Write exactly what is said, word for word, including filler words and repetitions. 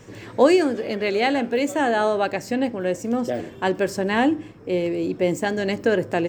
Hoy en realidad la empresa ha dado vacaciones, como lo decimos, claro, al personal eh, y pensando en esto de restablecer